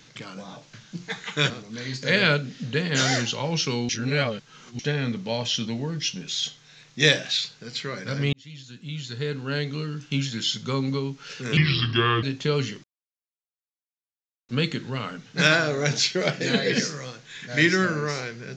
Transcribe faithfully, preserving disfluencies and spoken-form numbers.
Got it. Wow. I'm amazed. And Dan is also now Dan, the boss of the Wordsmiths. Yes, that's right. That I, means he's the he's the head wrangler. He's the Sigungo. Yeah. He's the guy that tells you make it rhyme. Ah, that's right. Nice. Make it rhyme. Nice, Meter nice. and rhyme.